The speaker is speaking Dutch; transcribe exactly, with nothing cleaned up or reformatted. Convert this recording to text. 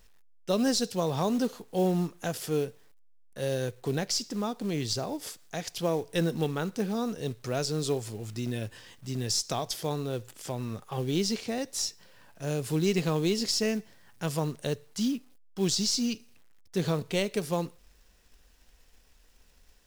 dan is het wel handig om even uh, connectie te maken met jezelf. Echt wel in het moment te gaan, in presence of, of die, die staat van, uh, van aanwezigheid, uh, volledig aanwezig zijn en vanuit die positie te gaan kijken van